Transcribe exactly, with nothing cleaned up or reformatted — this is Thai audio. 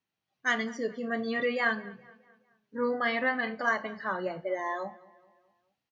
อ่านหนังสือพิมพ์วันนี้รึยัง รู้มั้ยเรื่องนั้นกลายเป็นข่าวใหญ่ไปแล้ว